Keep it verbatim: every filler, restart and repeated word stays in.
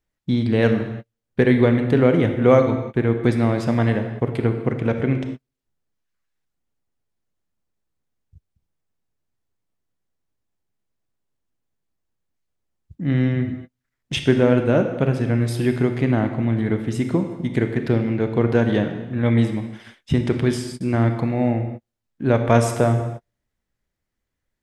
y leerlo. Pero igualmente lo haría, lo hago, pero pues no de esa manera. ¿Por qué, lo, por qué la pregunta? Mm, ush, pues la verdad, para ser honesto, yo creo que nada como un libro físico y creo que todo el mundo acordaría lo mismo. Siento pues nada como la pasta.